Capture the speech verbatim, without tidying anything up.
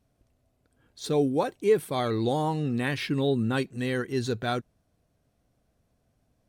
So what if our long national nightmare is about